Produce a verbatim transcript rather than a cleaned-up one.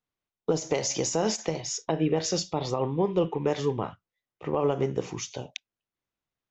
L'espècie s'ha estès a diverses parts del món del comerç humà, probablement de fusta.